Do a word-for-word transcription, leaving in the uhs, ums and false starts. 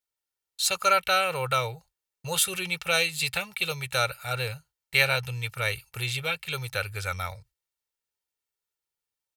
सकराता र'डआव मसूरीनिफ्राय जिथाम किल'मिटार आरो देहरादूननिफ्राय ब्रैजिबा किल'मिटार गोजानाव।